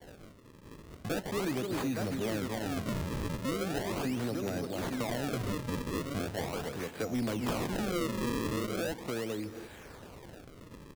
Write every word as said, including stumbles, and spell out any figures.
That's really what the season of war is all about. During the season of life, that we might know more clearly